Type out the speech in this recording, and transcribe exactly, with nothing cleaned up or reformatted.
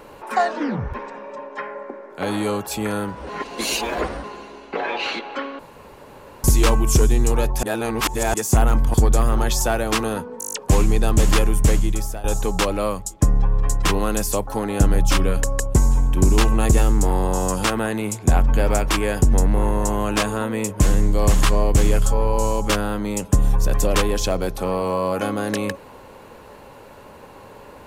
Hey yo, T M. سیاه بود شدی نورت گلن افتیه یه سرم پا خدا همش سر اونه. قول میدم به یه روز بگیری سرتو بالا، رو من حساب کنی همه جوره. دروغ نگم ماه منی، لقه بقیه مامال همین. انگار خوابه یه خواب عمیق، ستاره یه شب تار منی.